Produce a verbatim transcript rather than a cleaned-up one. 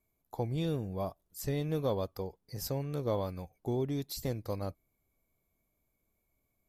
コミューンはセーヌ川とエソンヌ川の合流地点となっている。